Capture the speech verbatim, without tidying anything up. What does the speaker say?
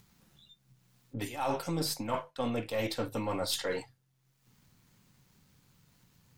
The alchemist knocked on the gate of the monastery.